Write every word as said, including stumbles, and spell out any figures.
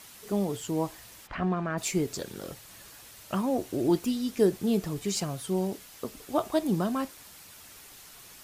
跟我说他妈妈确诊了，然后我第一个念头就想说，我我你妈妈